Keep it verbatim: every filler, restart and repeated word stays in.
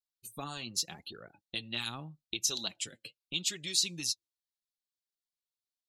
defines Acura, and now it's electric. Introducing the